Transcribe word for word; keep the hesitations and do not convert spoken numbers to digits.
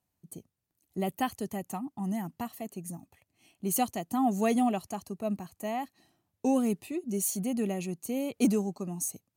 La tarte tatin en est un parfait exemple. Les sœurs Tatin, en voyant leur tarte aux pommes par terre, auraient pu décider de la jeter et de recommencer.